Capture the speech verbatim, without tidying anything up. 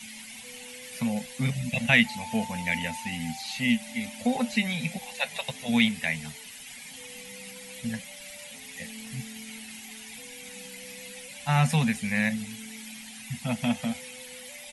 その、運が第一の候補になりやすいし、高知に行こうとしたらちょっと遠いみたいな。なああ、そうですね。